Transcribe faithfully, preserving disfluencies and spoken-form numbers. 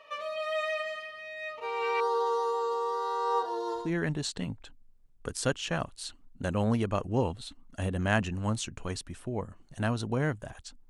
Clear and distinct, but such shouts, not only about wolves, I had imagined once or twice before, and I was aware of that.